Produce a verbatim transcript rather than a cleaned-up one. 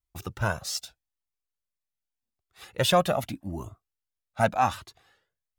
of the past. Er schaute auf die Uhr. Halb acht.